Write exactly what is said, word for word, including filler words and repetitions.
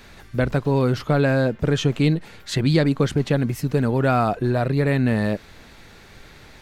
Bertako euskal presoekin Sevilla biko espetxean bizituten egoera larriaren